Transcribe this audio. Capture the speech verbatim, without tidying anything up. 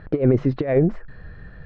Dear Missus Jones,